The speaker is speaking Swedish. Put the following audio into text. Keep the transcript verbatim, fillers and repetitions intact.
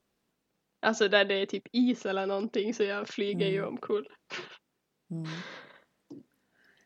Alltså där det är typ is eller någonting så jag flyger mm. ju omkull. Mm.